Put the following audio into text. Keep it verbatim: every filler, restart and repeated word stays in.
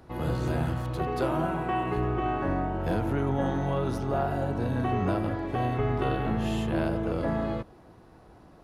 'Cause after dark, everyone was lighting up in the shadow.